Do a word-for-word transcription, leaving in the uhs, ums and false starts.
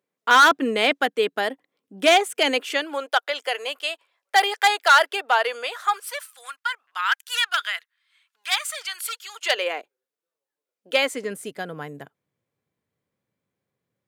آپ نئے پتے پر گیس کنکشن منتقل کرنے کے طریقہ کار کے بارے میں ہم سے فون پر بات کیے بغیر گیس ایجنسی کیوں چلے آئے؟ (گیس ایجنسی کا نمائندہ)